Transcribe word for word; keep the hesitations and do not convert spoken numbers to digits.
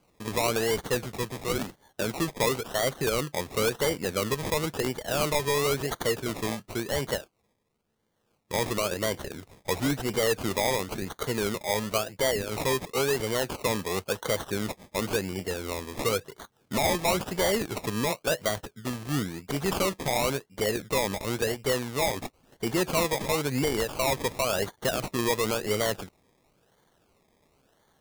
Design Awards twenty twenty-three. Entries close at five p m on Thursday, November the seventeenth, and our road is catering to enter. As I might imagine, I was usually there to volunteers come in on that day, and so it's earlier than I stumble at questions I'm generally getting on the surface. My advice today is to not let that be rude. Give yourself time, get it done, and then get it wrong. It gets over one hundred minutes after five to ask you whether or not you're allowed to